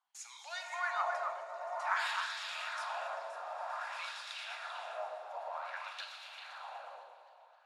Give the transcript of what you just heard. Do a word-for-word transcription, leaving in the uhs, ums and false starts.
Moin Moin Leute!